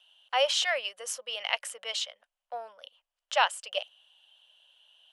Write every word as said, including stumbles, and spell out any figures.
I assure you this will be an exhibition only, just a game.